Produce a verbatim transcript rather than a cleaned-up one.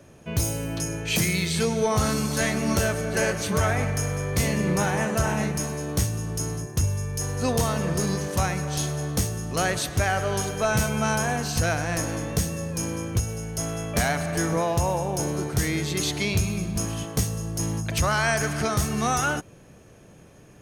She's the one thing left that's right in my life, the one who fights life's battles by my side. After all the crazy schemes I tried to come on